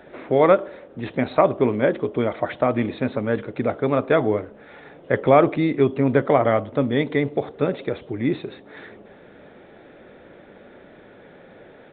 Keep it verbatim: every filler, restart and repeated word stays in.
fora dispensado pelo médico, eu estou afastado em licença médica aqui da Câmara até agora. É claro que eu tenho declarado também que é importante que as polícias